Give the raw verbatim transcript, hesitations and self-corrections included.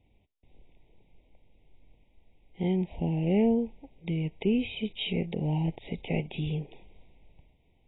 эн эф эл две тысячи двадцать один